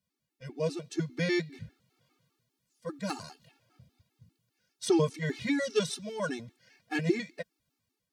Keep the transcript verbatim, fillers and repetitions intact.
It wasn't too big for God. So if you're here this morning and he,